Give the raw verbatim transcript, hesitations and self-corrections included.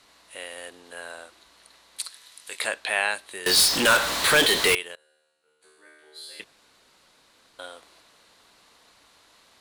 and uh, the cut path is not printed data. Uh,